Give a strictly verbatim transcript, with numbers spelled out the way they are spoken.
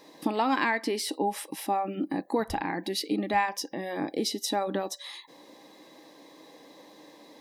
van lange aard is of van uh, korte aard. Dus inderdaad uh, is het zo dat